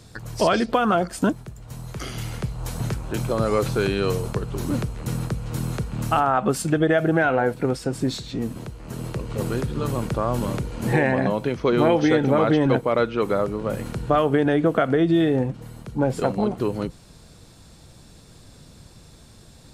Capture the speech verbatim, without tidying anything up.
Olhe Panax, né? O que é um negócio aí, ô Portugal? Ah, você deveria abrir minha live pra você assistir. Eu acabei de levantar, mano. Pô, é. Mano, ontem foi vai o ouvindo, checkmate pra eu parar de jogar, viu, velho? Vai ouvindo aí que eu acabei de começar. Deu muito ruim.